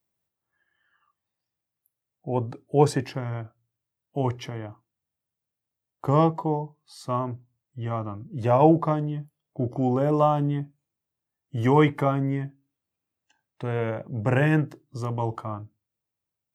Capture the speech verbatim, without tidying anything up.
od osjećaja očaja. Kako sam jadan. Jaukanje, kukulelanje, jojkanje. To je brand za Balkan.